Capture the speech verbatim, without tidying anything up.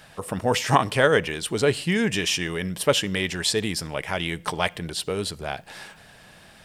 from horse-drawn carriages was a huge issue in especially major cities, and like how do you collect and dispose of that?